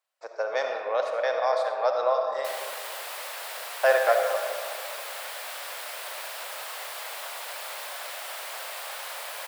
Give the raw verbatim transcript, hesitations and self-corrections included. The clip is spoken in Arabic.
في التربيه من الولاد شويه اللي هو عشان الولاد اللي هو ايه هيرك اكتر.